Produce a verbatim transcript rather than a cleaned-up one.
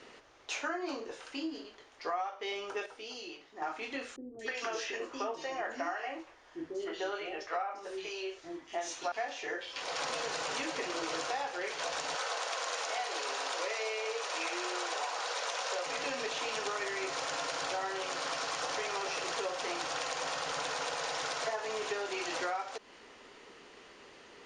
turning the feed, dropping the feed. Now if you do free motion quilting or darning, the ability to drop the feed and pressure, you can move the fabric any way you want. So if you're doing machine embroidery, darning, free motion quilting, having the ability to drop